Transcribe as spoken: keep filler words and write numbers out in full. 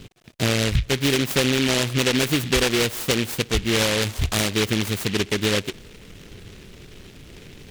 Podílím se mimo, nebo mezizborově jsem se podílel a věřím, že se budu podílet